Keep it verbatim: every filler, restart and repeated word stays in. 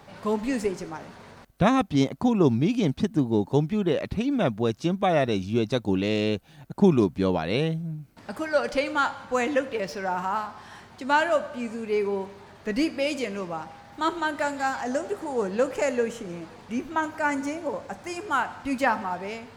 ဂုဏ်ပြုစေချင်ပါတယ်ဒါအပြင်အခုလိုမိခင်ဖြစ်သူကိုဂုဏ်ပြုတဲ့အထိမ်းအမှတ်ပွဲကျင်းပရတဲ့ရည်ရွယ်ချက်ကိုလည်းအခုလိုပြောပါတယ်အခုလိုအထိမ်းအမှတ်ပွဲလုပ်တယ်ဆိုတာဟာကျမတို့ပြည်သူတွေကိုသတိပေးခြင်းလို့ပါမှန်မှန်ကန်ကန်အလုပ်တစ်ခုကိုလုပ်ခဲ့လို့ရှိရင်ဒီမှန်ကန်ခြင်းကိုအသိအမှတ်ပြုကြမှာပဲ